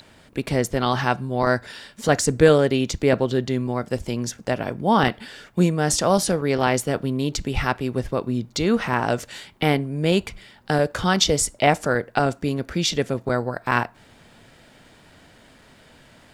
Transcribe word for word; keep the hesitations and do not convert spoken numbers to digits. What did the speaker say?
because then I'll have more flexibility to be able to do more of the things that I want. We must also realize that we need to be happy with what we do have and make a conscious effort of being appreciative of where we're at.